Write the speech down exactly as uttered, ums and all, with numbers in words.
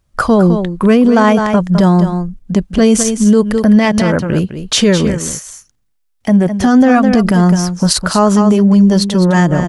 Cold, grey light of dawn, the place looked unutterably cheerless, and the thunder of the guns was causing the windows to rattle.